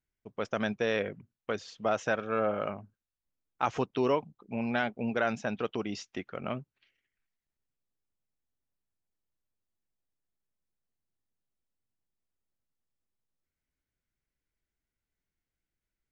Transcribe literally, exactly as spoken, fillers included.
Supuestamente, pues va a ser eh, a futuro una- un gran centro turístico, ¿no?